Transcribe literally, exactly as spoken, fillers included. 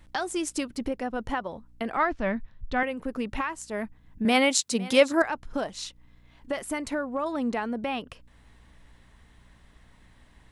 Elsie stooped to pick up a pebble, and Arthur, darting quickly past her, managed to managed give her a push that sent her rolling down the bank.